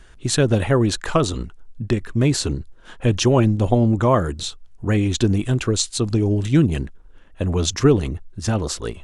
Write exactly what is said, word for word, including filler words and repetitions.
He said that Harry's cousin, Dick Mason, had joined the Home Guards, raised in the interests of the old Union, and was drilling zealously.